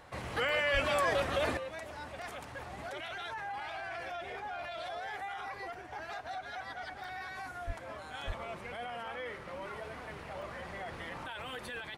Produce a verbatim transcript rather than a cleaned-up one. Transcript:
Esta noche la